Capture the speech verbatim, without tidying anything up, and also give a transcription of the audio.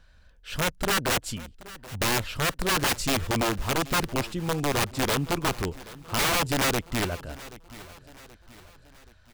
সাঁতরাগাছি বা সাঁতরাগাছি হল ভারতের পশ্চিমবঙ্গ রাজ্যের অন্তর্গত হাওড়া জেলার একটি এলাকা।